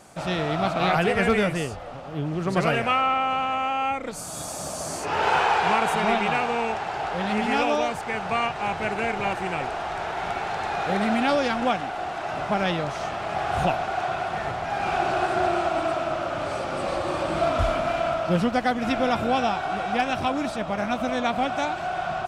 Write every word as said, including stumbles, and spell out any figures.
Sí, y más allá. Ah, eso te iba a decir. Incluso más allá. Mars. Mars eliminado. Eliminado. Vázquez va a perder la final. Eliminado Yanguani para ellos. ¡Joder! Resulta que al principio de la jugada le ha dejado irse para no hacerle la falta.